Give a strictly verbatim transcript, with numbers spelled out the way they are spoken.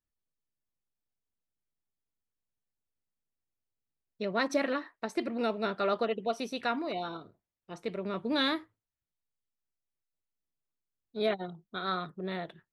Ya wajar lah, pasti berbunga-bunga. Kalau aku ada di posisi kamu ya pasti berbunga-bunga. Iya, heeh, bener.